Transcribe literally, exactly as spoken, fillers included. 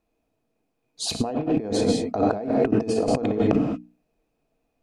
Smile piercing, a guide to this upper lip.